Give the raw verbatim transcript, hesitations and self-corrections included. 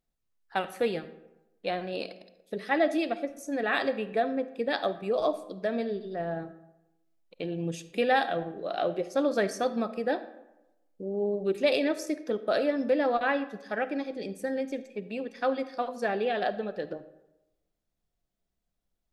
حرفيا. يعني في الحالة دي بحس ان العقل بيتجمد كده او بيقف قدام ال- المشكلة، او او بيحصله زي صدمة كده، وبتلاقي نفسك تلقائيا بلا وعي بتتحركي ناحية الانسان اللي انت بتحبيه وبتحاولي تحافظي عليه على قد ما تقدري.